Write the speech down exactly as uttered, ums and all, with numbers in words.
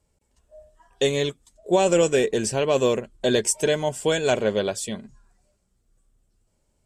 En el cuadro de El Salvador, el extremo fue la revelación.